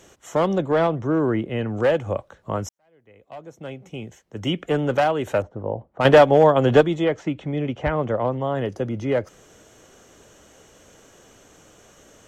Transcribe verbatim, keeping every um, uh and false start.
From the Ground Brewery in Red Hook on Saturday, August nineteenth, the Deep in the Valley Festival. Find out more on the W G X C community calendar online at W G X.